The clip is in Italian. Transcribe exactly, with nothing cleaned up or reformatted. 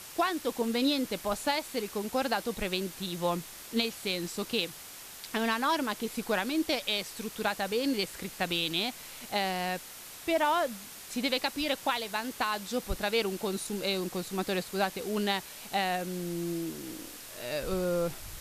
quanto conveniente possa essere il concordato preventivo, nel senso che è una norma che sicuramente è strutturata bene ed è scritta bene, eh, però si deve capire quale vantaggio potrà avere un, consum- eh, un consumatore, scusate, un... Ehm, eh, uh,